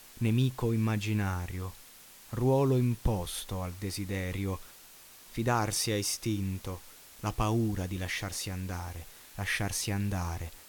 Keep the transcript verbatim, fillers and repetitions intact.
nemico immaginario, ruolo imposto al desiderio, fidarsi a istinto, la paura di lasciarsi andare, lasciarsi andare,